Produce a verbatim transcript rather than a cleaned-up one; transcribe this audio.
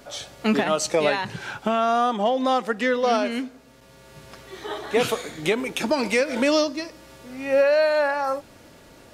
Okay. You know, it's kind of yeah. like, I'm um, holding on for dear life. Mm-hmm. Get, give me, come on, give, give me a little, get, yeah.